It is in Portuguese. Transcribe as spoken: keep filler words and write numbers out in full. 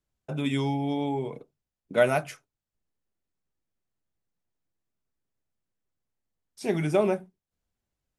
E o Garnacho. Sim, é gurizão, né?